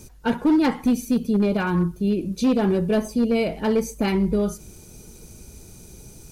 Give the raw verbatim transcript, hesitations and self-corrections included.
Alcuni artisti itineranti girano il Brasile allestendo